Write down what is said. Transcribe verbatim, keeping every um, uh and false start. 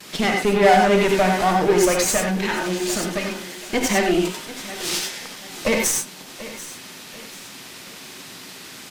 can't figure out how to get back on. It weighs like seven pounds or something. It's heavy. It's